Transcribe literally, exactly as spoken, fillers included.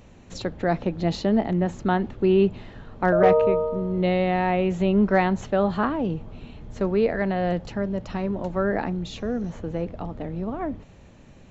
district recognition, and this month we are recognizing Grantsville High. So we are going to turn the time over, I'm sure, Missus Egg. Oh, there you are.